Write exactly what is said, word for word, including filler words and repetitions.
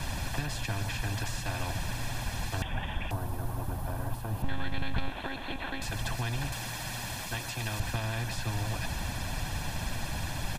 this junction to settle. Pulling you a little bit better. So here we're going to go for a decrease of twenty. nineteen oh five, so